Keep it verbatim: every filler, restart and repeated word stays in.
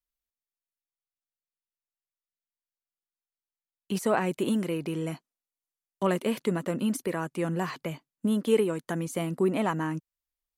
Isoäiti Ingridille, olet ehtymätön inspiraation lähde niin kirjoittamiseen kuin elämään.